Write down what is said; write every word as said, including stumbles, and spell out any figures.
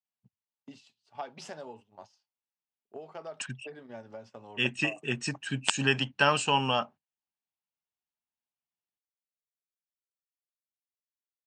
Hiç hayır, bir sene bozulmaz. O kadar tütlerim yani ben sana orada. Eti eti tütsüledikten sonra